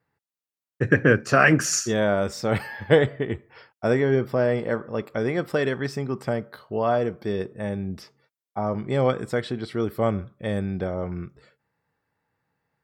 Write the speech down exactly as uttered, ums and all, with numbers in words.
Tanks. Yeah, sorry. I think I've been playing every, like I think I've played every single tank quite a bit, and um, you know what? It's actually just really fun, and um,